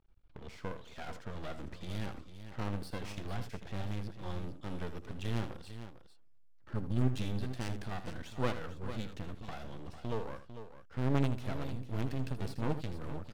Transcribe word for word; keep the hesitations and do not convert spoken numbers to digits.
Shortly after eleven p.m., Carmen says she left her panties on under the pajamas. Her blue jeans, a tank top, and her sweater were heaped in a pile on the floor. Carmen and Kelly went into the smoking room where